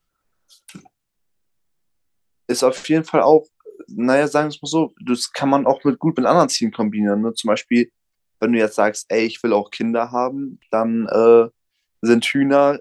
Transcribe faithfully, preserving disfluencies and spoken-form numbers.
ist auf jeden Fall auch, naja, sagen wir es mal so, das kann man auch mit, gut mit anderen Zielen kombinieren. Ne? Zum Beispiel, wenn du jetzt sagst, ey, ich will auch Kinder haben, dann äh, sind Hühner